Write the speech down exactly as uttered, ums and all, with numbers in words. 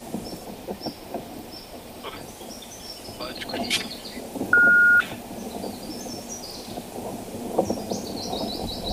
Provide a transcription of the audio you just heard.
Bah du coup...